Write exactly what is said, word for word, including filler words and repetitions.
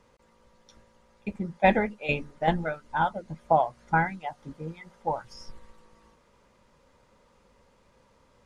A Confederate aide then rode out of the fog firing at the Union force.